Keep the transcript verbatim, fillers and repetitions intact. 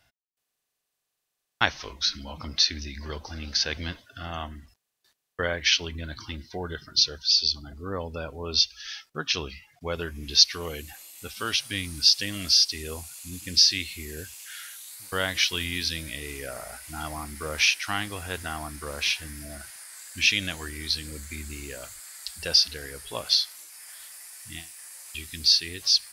Hi folks, and welcome to the grill cleaning segment. Um, we're actually going to clean four different surfaces on a grill that was virtually weathered and destroyed. The first being the stainless steel. You can see here we're actually using a uh, nylon brush, triangle head nylon brush, and the machine that we're using would be the uh, Desiderio Plus. And you can see it's